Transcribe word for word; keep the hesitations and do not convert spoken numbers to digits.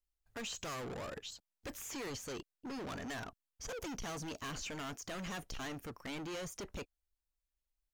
or Star Wars? But seriously, we want to know. Something tells me astronauts don't have time for grandiose depictions